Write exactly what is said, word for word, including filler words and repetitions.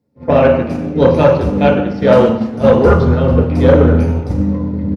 product, well, it's not just advocacy, how it, how it works and how it's put together.